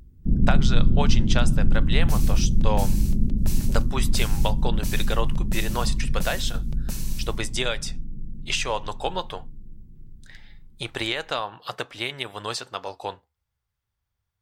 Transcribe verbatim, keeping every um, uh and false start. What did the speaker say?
Также очень частая проблема то, что, допустим, балконную перегородку переносят чуть подальше, чтобы сделать еще одну комнату, и при этом отопление выносят на балкон.